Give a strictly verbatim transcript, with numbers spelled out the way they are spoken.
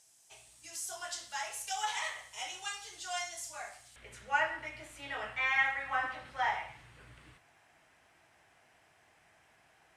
You have so much advice? Go ahead. Anyone can join this work. It's one big casino and everyone can play.